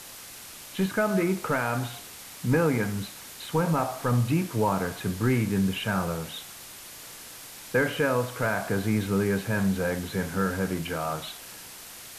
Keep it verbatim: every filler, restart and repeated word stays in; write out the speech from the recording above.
She's come to eat crabs. Millions swim up from deep water to breed in the shallows. Their shells crack as easily as hen's eggs in her heavy jaws.